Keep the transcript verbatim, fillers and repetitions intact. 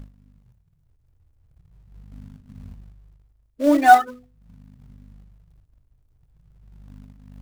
uno.